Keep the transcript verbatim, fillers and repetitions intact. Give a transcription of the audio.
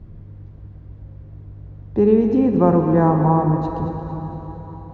переведи два рубля мамочке